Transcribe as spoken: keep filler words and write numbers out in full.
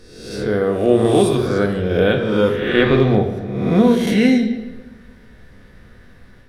волны воздуха за ними, да? Да. Я подумал, ну окей.